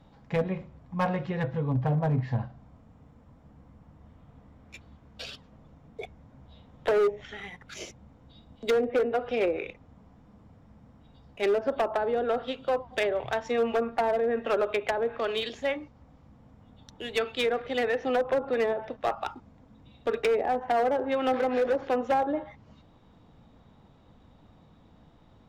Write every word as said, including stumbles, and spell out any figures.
¿Qué le, más le quieres preguntar, Marixa? Pues yo entiendo que, que no es su papá biológico, pero ha sido un buen padre dentro de lo que cabe con Ilse. Yo quiero que le des una oportunidad a tu papá, porque hasta ahora ha sido un hombre muy responsable.